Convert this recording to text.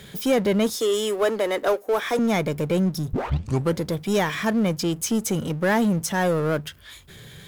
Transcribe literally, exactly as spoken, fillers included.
Tafiyar da nake yi wanda na ɗauko hanya daga dangi, gobe da tafiya har na je titin Ibrahim Tayo Road.